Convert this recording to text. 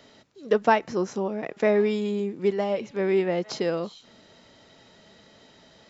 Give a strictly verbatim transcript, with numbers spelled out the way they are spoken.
the vibes also right very relax very very chill